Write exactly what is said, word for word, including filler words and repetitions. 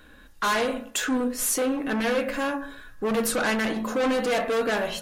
I Too Sing America wurde zu einer Ikone der Bürgerrechte.